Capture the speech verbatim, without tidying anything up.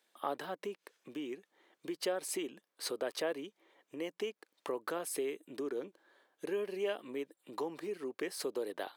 ᱟᱫᱷᱟᱛᱢᱤᱠ ᱵᱤᱨ, ᱵᱤᱪᱟᱨᱥᱤᱞ, ᱥᱚᱫᱟᱪᱟᱨᱤ, ᱱᱮᱛᱤᱠ, ᱯᱨᱚᱜᱽᱜᱟ ᱥᱮ ᱫᱩᱨᱟᱹᱝ ᱨᱟᱹᱲ ᱨᱮᱭᱟᱜ ᱢᱤᱫ ᱜᱚᱢᱵᱷᱤᱨ ᱨᱩᱯᱮ ᱥᱚᱫᱚᱨ ᱮᱫᱟ ᱾